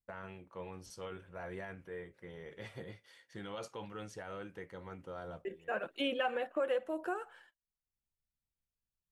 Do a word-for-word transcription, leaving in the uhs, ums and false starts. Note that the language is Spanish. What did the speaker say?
Están con un sol radiante que si no vas con bronceador te queman toda la Sí, piel. claro. Y la mejor época